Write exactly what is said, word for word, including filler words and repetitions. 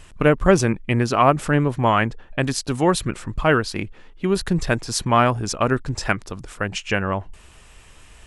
But at present, in his odd frame of mind and its divorcement from piracy, he was content to smile his utter contempt of the French general.